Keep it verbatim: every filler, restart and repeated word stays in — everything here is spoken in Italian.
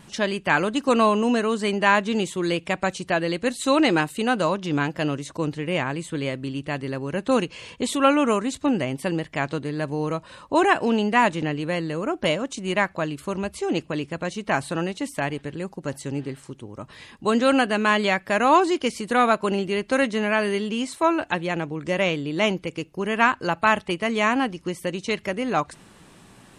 Lo dicono numerose indagini sulle capacità delle persone, ma fino ad oggi mancano riscontri reali sulle abilità dei lavoratori e sulla loro rispondenza al mercato del lavoro. Ora un'indagine a livello europeo ci dirà quali formazioni e quali capacità sono necessarie per le occupazioni del futuro. Buongiorno ad Amalia Carosi, che si trova con il direttore generale dell'ISFOL, Aviana Bulgarelli, l'ente che curerà la parte italiana di questa ricerca dell'O C S E.